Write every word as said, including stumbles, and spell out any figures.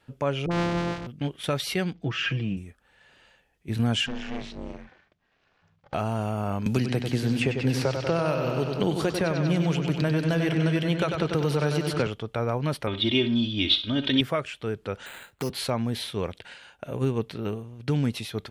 пожалуй, ну, совсем ушли из нашей жизни. А были, были такие замечательные сорта. Вот, ну, хотя мне, может быть, навер- навер- наверняка кто-то возразит, скажет, вот тогда у нас там в деревне есть. Но это не факт, что это тот самый сорт. Вы вот вдумайтесь вот